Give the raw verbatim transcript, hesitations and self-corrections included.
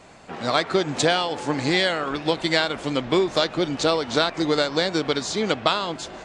Now, I couldn't tell from here, looking at it from the booth, I couldn't tell exactly where that landed, but it seemed to bounce.